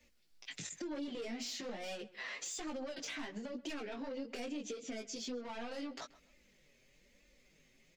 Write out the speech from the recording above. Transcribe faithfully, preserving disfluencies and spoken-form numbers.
撕我一脸水，吓得我铲子都掉，然后我就赶紧捡起来继续挖，然后他就跑。